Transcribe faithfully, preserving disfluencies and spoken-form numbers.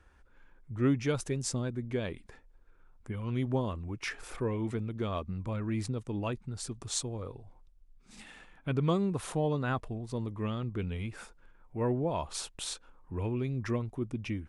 grew just inside the gate, the only one which throve in the garden by reason of the lightness of the soil. And among the fallen apples on the ground beneath were wasps rolling drunk with the juice.